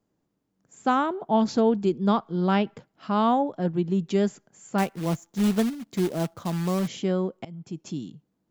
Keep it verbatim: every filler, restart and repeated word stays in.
some also did not like how a religious site was given to a commercial entity